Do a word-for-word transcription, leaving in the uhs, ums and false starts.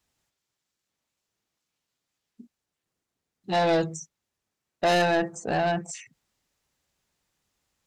Evet, evet, evet.